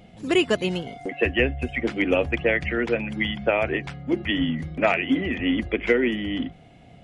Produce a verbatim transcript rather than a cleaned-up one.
berikut ini. We said yes just because we love the characters and we thought it would be not easy but very